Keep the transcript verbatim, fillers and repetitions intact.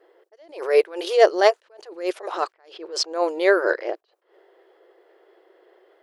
At any rate, when he at length went away from Hawkeye, he was no nearer it.